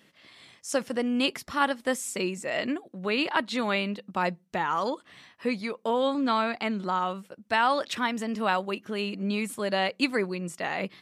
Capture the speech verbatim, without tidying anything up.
So for the next part of this season, we are joined by Belle, who you all know and love. Belle chimes into our weekly newsletter every Wednesday